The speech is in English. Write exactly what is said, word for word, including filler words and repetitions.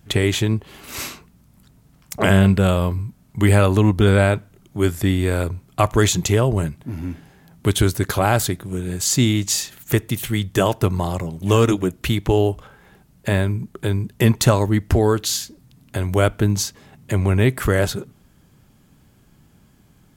meditation. And um, we had a little bit of that with the uh, Operation Tailwind, mm-hmm. which was the classic with a C H fifty-three Delta model loaded with people and and intel reports and weapons. And when it crashed,